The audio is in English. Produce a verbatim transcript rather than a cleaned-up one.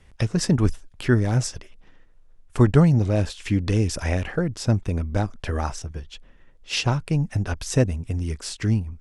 I listened with curiosity, for during the last few days I had heard something about Tarasevich, shocking and upsetting in the extreme.